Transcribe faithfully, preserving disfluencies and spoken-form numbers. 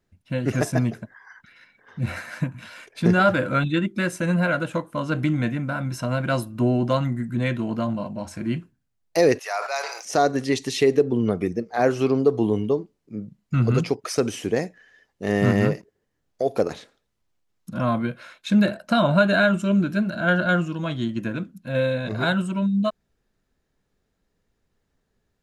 Ke- Kesinlikle. Şimdi abi öncelikle senin herhalde çok fazla bilmediğin ben bir sana biraz doğudan Gü- Güneydoğu'dan bah- bahsedeyim. Evet ya, ben sadece işte şeyde bulunabildim. Erzurum'da bulundum. Hı O da hı. çok kısa bir süre. Hı hı. Ee, O kadar. Abi şimdi tamam hadi Erzurum dedin. Er, Erzurum'a gi- gidelim. Ee, Hı hı. Erzurum'da